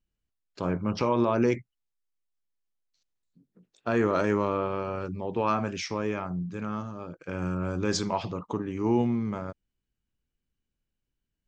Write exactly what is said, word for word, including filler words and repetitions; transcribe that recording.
طيب ما شاء الله عليك. ايوه ايوه. الموضوع عملي شويه عندنا. آه لازم احضر كل يوم.